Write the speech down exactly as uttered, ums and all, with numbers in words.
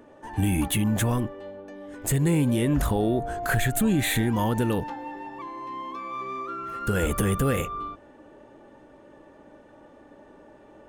绿军装在那年头可是最时髦的喽。对对对，